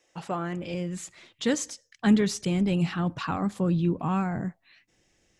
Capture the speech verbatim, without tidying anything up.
off on is just understanding how powerful you are